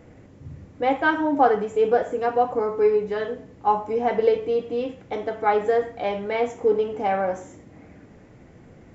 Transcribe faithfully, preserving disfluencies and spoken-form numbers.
Metta Home for the Disabled Singapore Corporation of Rehabilitative Enterprises and Mas Kuning Terrace